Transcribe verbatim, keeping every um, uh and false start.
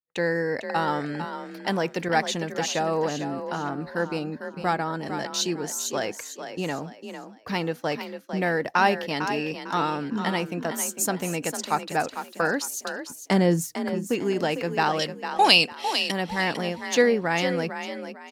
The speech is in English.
um and like the direction of the show, and um her being brought on, and that she was like, you know, kind of like nerd eye candy, um and I think that's something that gets talked about first and is completely like a valid point. And apparently Jeri Ryan like